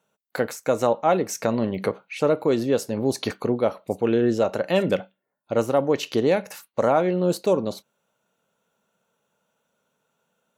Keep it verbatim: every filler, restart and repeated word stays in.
Как сказал Алекс Канунников, широко известный в узких кругах популяризатор Ember, разработчики React в правильную сторону